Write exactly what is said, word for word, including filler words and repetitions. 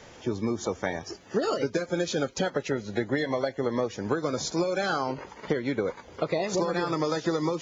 fuels move so fast. Really? The definition of temperature is the degree of molecular motion. We're going to slow down. Here, you do it. Okay. Slow down the molecular motion.